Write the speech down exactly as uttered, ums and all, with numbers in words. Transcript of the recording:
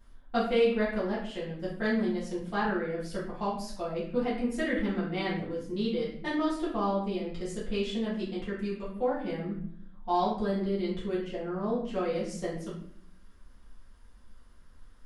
A vague recollection of the friendliness and flattery of Serpuhovskoy, who had considered him a man that was needed, and most of all the anticipation of the interview before him, all blended into a general joyous sense of